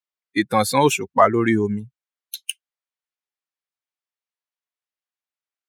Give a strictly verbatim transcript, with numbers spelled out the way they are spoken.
Ìtànṣán òṣùpá lórí omi